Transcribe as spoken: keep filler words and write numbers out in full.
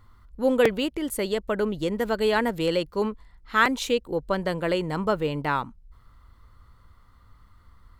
உங்கள் வீட்டில் செய்யப்படும் எந்த வகையான வேலைக்கும் ஹேண்ட்ஷேக் ஒப்பந்தங்களை நம்ப வேண்டாம்.